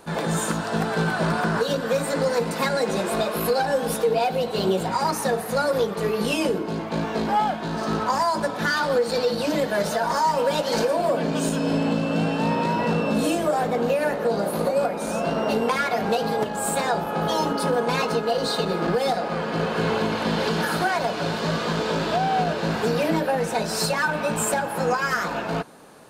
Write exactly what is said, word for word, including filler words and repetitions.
The invisible intelligence that flows through everything is also flowing through you. All the powers in the universe are already yours. You are the miracle of force and matter making itself into imagination and will. Incredible. The universe has shouted itself alive.